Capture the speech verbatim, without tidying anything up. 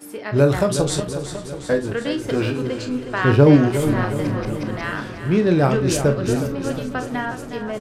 لل خمسة وستين تجوف. مين اللي عم يستبدل؟